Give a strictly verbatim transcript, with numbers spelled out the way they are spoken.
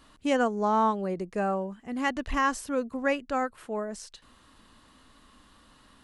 He had a long way to go and had to pass through a great dark forest.